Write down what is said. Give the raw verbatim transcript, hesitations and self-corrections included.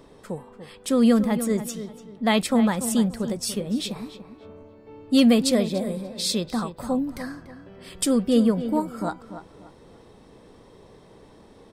不，主用他自己来充满信徒的全然。因为这人是道空的，主便用光和